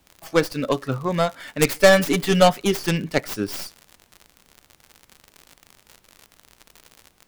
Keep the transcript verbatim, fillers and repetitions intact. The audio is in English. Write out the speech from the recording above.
southwestern Oklahoma and extends into northeastern Texas.